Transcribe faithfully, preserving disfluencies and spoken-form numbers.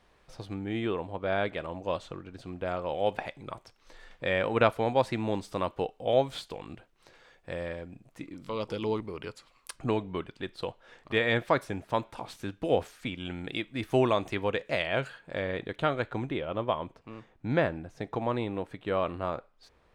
Så som myror, de har vägar, de rör sig och det är liksom där avhägnat. Eh, och där får man bara se monsterna på avstånd. Eh, till, för att det är lågbudget. Lågbudget, lite så. Ja. Det är faktiskt en fantastiskt bra film i, i förhållande till vad det är. Eh, jag kan rekommendera den varmt. Mm. Men sen kom man in och fick göra den här